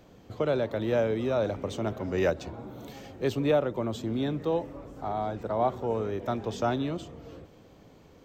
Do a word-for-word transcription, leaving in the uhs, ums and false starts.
Mejora la calidad de vida de las personas con V I H. Es un día de reconocimiento al trabajo de tantos años